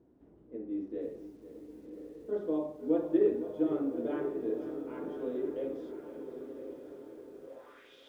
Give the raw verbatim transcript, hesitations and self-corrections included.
in these days. First of all, what did John the Baptist actually experience?